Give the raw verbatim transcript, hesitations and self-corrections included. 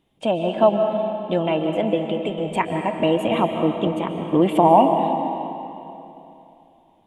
Trẻ hay không, điều này thì dẫn đến cái tình trạng là các bé sẽ học với tình trạng đối phó.